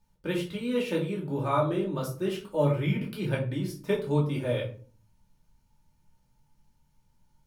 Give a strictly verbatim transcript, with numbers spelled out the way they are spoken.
पृष्ठीय शरीर गुहा में मस्तिष्क और रीढ़ की हड्डी स्थित होती है।